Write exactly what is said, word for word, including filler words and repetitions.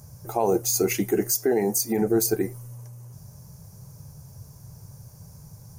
college so she could experience university.